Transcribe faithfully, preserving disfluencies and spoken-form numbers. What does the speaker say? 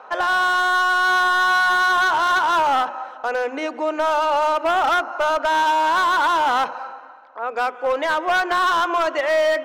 अन निगुण भक्त गा अगा कोण्या वनामध्ये